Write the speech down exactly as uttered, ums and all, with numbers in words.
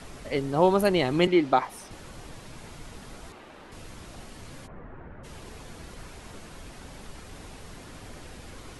ان هو مثلا يعمل لي البحث.